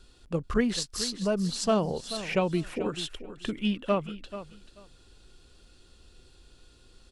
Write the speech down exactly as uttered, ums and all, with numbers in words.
The priests themselves shall be forced to eat of it.